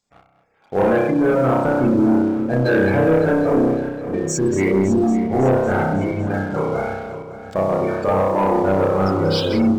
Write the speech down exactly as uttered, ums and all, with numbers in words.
ولكننا نعتقد أن الهدف الأول للفكر هو تعليم التوبة. فقد اختار الله هذا الرجل الشريف